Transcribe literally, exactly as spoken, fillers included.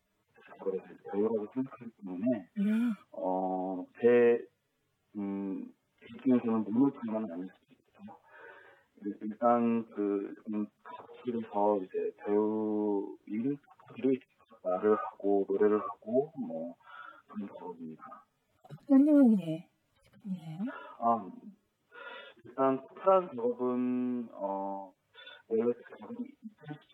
배우라고 생각하기 때문에 음. 어, 제 음, 입장에서는 눈물뿐만 아닐 수 있겠죠. 일단 그 음, 각실에서 이제 배우인 각실이 말을 하고 노래를 하고 뭐 그런 작업입니다. 어떤 내용이에요? 아 일단 코프라는 작업은 어 원래 그 작업이